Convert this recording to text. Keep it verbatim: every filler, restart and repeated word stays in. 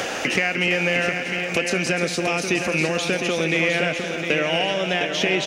Academy in there, Futson Senesalasi from North Central Indiana. They're all in that chase.